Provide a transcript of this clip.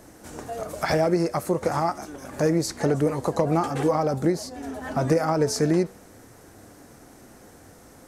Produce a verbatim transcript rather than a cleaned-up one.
waxyaabihii afurka ahaa qaybihiisa kala duwan oo ka koobnaa hadduu ahaa briis haddii ahaa saliid